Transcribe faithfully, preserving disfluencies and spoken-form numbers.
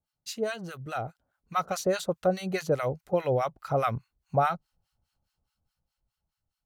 टेक्सिया जोबब्ला माखासे सप्तानि गेजेराव फल' आप खालाम, मार्क।